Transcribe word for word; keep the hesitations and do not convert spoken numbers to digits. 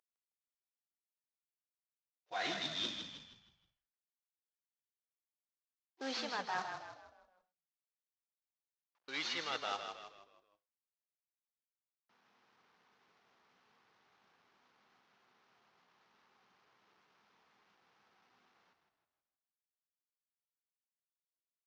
怀疑 의심하다 의심하다